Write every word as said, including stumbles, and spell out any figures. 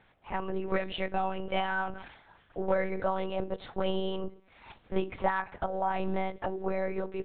how many ribs you're going down, where you're going in between, the exact alignment of where you'll be